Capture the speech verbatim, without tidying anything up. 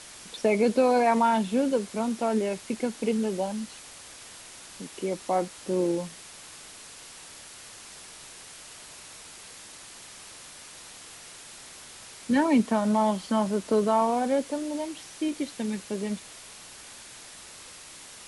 Por isso é que eu estou, é uma ajuda, pronto, olha, fica prenda de anos, aqui a parte do. Não, então nós, nós a toda a hora também mudamos de sítios, também fazemos.